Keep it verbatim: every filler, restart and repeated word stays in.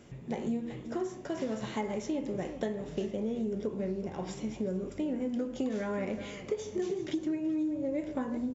like you cause cause it was a highlight so you have to like turn your face and then you look very like obsessed with your looks then you like looking around right then she notice between me eh very funny